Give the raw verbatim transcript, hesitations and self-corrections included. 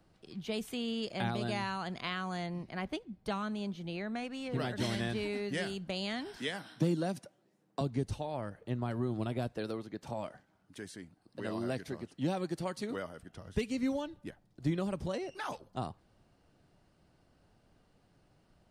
J C and Alan. Big Al and Alan, and I think Don the engineer maybe right. are going to do yeah. the band. Yeah. They left a guitar in my room. When I got there, there was a guitar. J C. We An all electric have guitar. You have a guitar too? We all have guitars. They give you one? Yeah. Do you know how to play it? No. Oh.